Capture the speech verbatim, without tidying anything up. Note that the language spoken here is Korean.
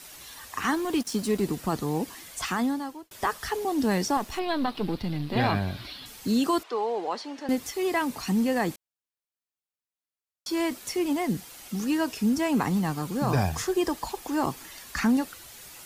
아무리 지지율이 높아도 사 년하고 딱 한 번 더 해서 팔 년밖에 못 했는데요. 네. 이것도 워싱턴의 틀니랑 관계가 있... 시의 틀니는 무게가 굉장히 많이 나가고요. 네. 크기도 컸고요. 강력